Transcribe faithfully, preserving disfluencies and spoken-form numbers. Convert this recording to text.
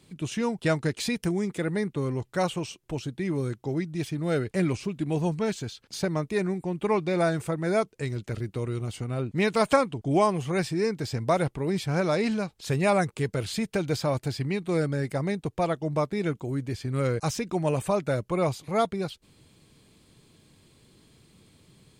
institución que aunque existe un incremento de los casos positivos de COVID diecinueve en los últimos dos meses, se mantiene un control de la enfermedad en el territorio nacional. Mientras tanto, cubanos residentes en varias provincias de la isla señalan que persiste el desabastecimiento de medicamentos para combatir el COVID diecinueve, así como la falta de pruebas rápidas